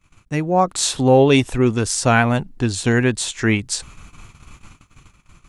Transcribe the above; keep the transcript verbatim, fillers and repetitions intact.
They walked slowly through the silent, deserted streets.